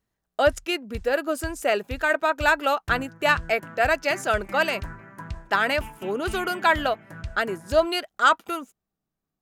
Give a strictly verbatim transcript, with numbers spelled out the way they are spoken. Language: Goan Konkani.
अचकीत भितर घुसून सॅल्फी काडपाक लागलो आनी त्या यॅक्टराचें सणकलें. ताणें फोनूच ओडून काडलो आनी जमनीर आपटून